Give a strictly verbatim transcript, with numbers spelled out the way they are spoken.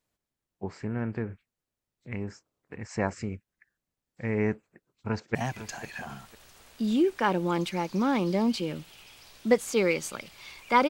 Posiblemente es, sea así. Eh, respecto. Appetite, huh? You've got a one-track mind, don't you? But seriously, that